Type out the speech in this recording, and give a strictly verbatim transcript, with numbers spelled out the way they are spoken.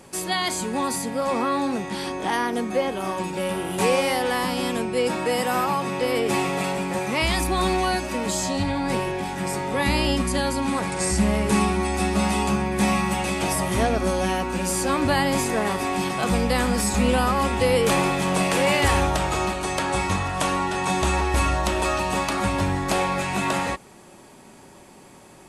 She wants to go home and lie in a bed all day. Yeah, lie in a big bed all day. Her hands won't work the machinery, cause her brain tells them what to say. It's a hell of a life, but it's somebody's life, up and down the street all day. Yeah.